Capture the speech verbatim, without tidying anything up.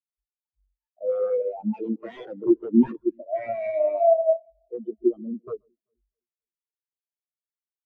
eh, analizzare britannici, però oggettivamente